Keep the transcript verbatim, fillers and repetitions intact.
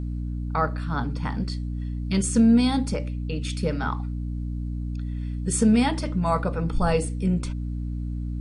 our content and semantic H T M L. The semantic markup implies intent.